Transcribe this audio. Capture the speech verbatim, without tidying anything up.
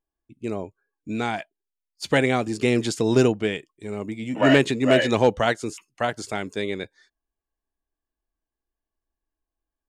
you know, not spreading out these games just a little bit. You know, you, right, you mentioned you right. mentioned the whole practice practice time thing, and it,